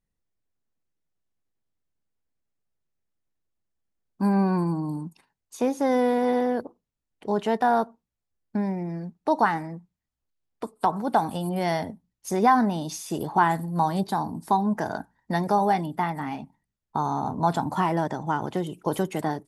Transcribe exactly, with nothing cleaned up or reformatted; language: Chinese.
嗯，其实我觉得，嗯，不管不懂不懂音乐，只要你喜欢某一种风格，能够为你带来呃某种快乐的话，我就我就觉得